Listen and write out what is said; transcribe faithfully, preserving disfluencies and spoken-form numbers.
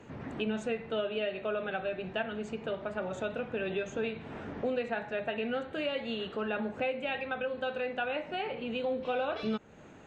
y no sé todavía de qué color me la voy a pintar, no sé si esto os pasa a vosotros, pero yo soy un desastre. Hasta que no estoy allí con la mujer ya que me ha preguntado treinta veces y digo un color, no.